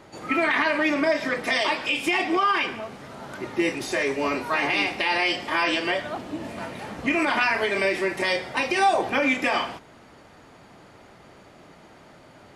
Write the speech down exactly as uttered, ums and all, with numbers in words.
You don't know how to read a measuring tape. I, it said one. It didn't say one, Frankie. That ain't how you measure. You don't know how to read a measuring tape. I do. No, you don't.